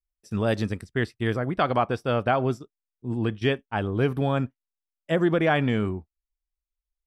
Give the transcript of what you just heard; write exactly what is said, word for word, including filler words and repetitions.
and legends and conspiracy theories. Like we talk about this stuff. That was legit. I lived one. Everybody I knew